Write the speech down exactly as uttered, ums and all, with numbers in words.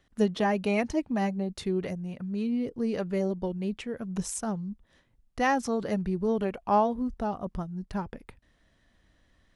The gigantic magnitude and the immediately available nature of the sum dazzled and bewildered all who thought upon the topic.